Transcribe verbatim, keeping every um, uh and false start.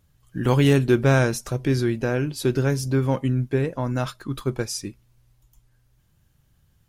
L'oriel de base trapézoïdale se dresse devant une baie en arc outrepassé.